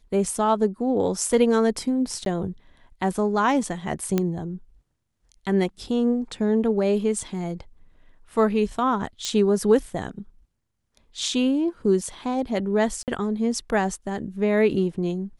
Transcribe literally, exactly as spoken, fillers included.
They saw the ghouls sitting on the tombstone, as Eliza had seen them. And the king turned away his head, for he thought she was with them. She whose head had rested on his breast that very evening,